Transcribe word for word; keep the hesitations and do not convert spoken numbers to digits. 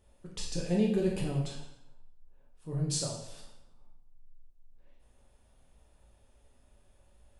to any good account for himself.